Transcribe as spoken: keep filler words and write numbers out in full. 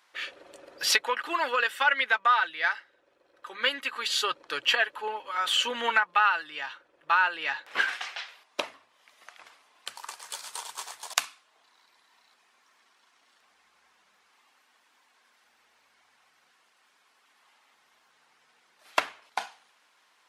Se qualcuno vuole farmi da balia, commenti qui sotto, cerco, assumo una balia, balia.